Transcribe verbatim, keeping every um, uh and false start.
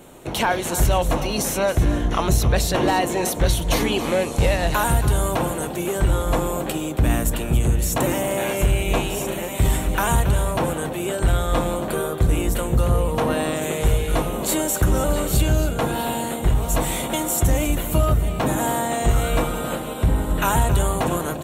Carries herself decent. I'ma specialize in special treatment, yeah. I don't wanna be alone, keep asking you to stay. I don't wanna be alone, girl, please don't go away. Just close your eyes and stay for the night. I don't wanna